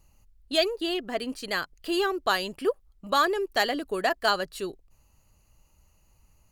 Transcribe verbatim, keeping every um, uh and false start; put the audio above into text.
ఎన్ఏ భరించిన ఖియామ్ పాయింట్లు బాణం తలలు కూడా కావచ్చు.